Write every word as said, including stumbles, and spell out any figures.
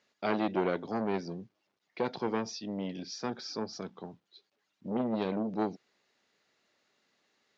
Allée de la Grand-Maison, quatre-vingt-six mille cinq cent cinquante Mignaloux-Beauvau